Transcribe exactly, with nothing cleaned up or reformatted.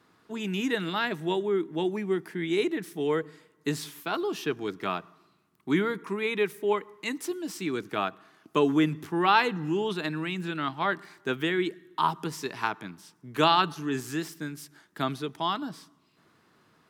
we need in life, what we what we were created for, is fellowship with God. We were created for intimacy with God. But when pride rules and reigns in our heart, the very opposite happens. God's resistance comes upon us.